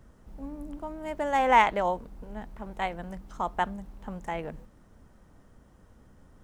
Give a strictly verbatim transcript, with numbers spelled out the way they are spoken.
ก็ไม่เป็นไรแหละเดี๋ยวทำใจแป๊บนึงขอแป๊บนึงทำใจก่อน